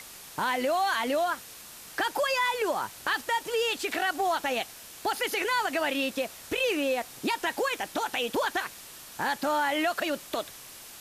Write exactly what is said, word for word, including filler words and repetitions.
Алло, алло. Какое алло? Автоответчик работает. После сигнала говорите: привет, я такой-то, то-то и то-то. А то алёкают тут.